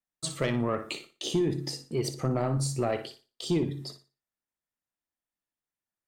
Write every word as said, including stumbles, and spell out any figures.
framework Qt is pronounced like cute.